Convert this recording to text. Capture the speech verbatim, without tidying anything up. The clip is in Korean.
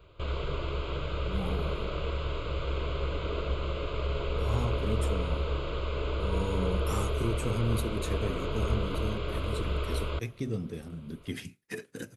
아 그렇죠. 어 아 그렇죠 하면서도 제가 육아하면서 에너지를 계속 뺏기던데 하는 느낌이